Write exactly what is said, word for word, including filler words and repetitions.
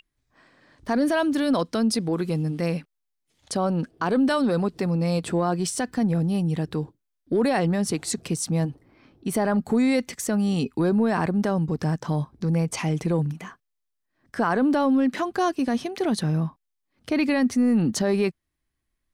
다른 사람들은 어떤지 모르겠는데 전 아름다운 외모 때문에 좋아하기 시작한 연예인이라도 오래 알면서 익숙해지면 이 사람 고유의 특성이 외모의 아름다움보다 더 눈에 잘 들어옵니다. 그 아름다움을 평가하기가 힘들어져요. 캐리 그란트는 저에게